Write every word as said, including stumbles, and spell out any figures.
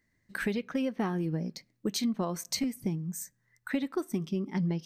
Critically evaluate, which involves two things: critical thinking and making